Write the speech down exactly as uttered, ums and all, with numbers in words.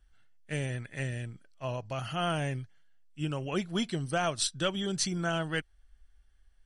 and and uh, behind, you know, we we can vouch W N T nine Red.